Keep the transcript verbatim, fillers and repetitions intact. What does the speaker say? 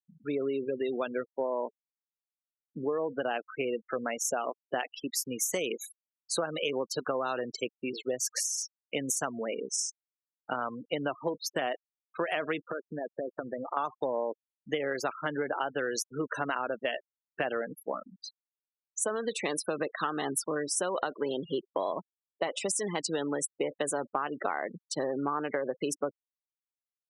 really, really wonderful world that I've created for myself that keeps me safe. So I'm able to go out and take these risks in some ways, um, in the hopes that for every person that says something awful, there's a hundred others who come out of it better informed. Some of the transphobic comments were so ugly and hateful that Tristan had to enlist Biff as a bodyguard to monitor the Facebook